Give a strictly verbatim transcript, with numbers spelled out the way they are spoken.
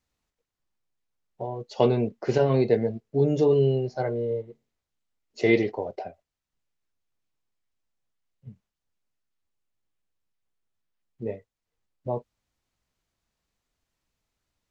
어, 저는 그 상황이 되면 운 좋은 사람이 제일일 것 같아요. 음, 네. 막,